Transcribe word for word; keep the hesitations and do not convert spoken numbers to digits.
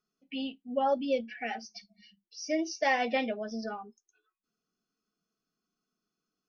be well be impressed, since that agenda was his own.